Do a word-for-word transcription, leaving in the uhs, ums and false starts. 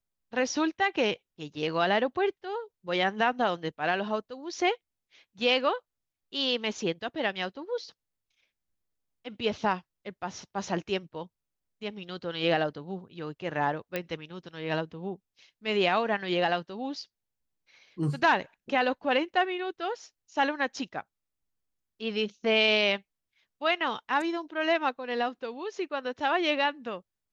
Resulta que, que llego al aeropuerto, voy andando a donde paran los autobuses, llego y me siento a esperar mi autobús. Empieza, el pas- pasa el tiempo. Diez minutos no llega el autobús. Y yo, "Uy, qué raro, veinte minutos no llega el autobús. Media hora no llega el autobús. Mm. Total, que a los cuarenta minutos sale una chica y dice, bueno, ha habido un problema con el autobús y cuando estaba llegando